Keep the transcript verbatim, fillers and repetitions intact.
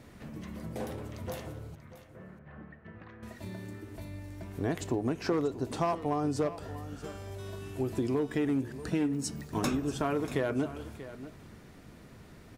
Next, we'll make sure that the top lines up with the locating pins on either side of the cabinet.